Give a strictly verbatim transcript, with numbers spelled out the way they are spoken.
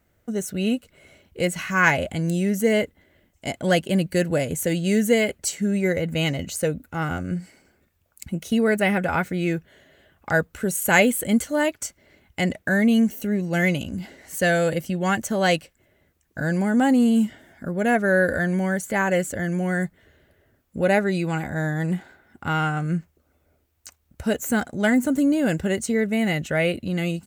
this week is high, and use it like in a good way. So use it to your advantage. So um, keywords I have to offer you are precise intellect and earning through learning. So if you want to like earn more money or whatever, earn more status, earn more whatever you want to earn, um, put some, learn something new and put it to your advantage, right? You know, you,